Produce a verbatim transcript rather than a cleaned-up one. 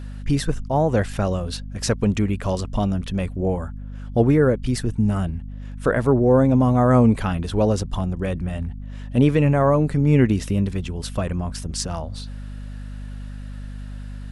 peace with all their fellows, except when duty calls upon them to make war, while we are at peace with none, forever warring among our own kind as well as upon the red men, and even in our own communities the individuals fight amongst themselves.